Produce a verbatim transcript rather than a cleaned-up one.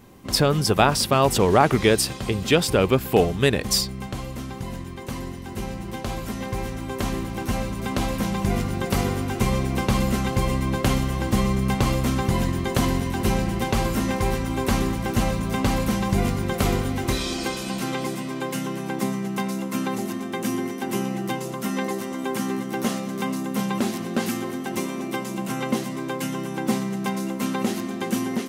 tons of asphalt or aggregate in just over four minutes.